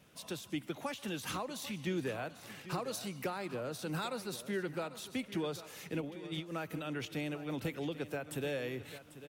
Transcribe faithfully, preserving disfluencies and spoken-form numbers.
to speak. The question is, how does he do that? How does he guide us? And how does the Spirit of God speak to us in a way that you and I can understand it? We're going to take a look at that today.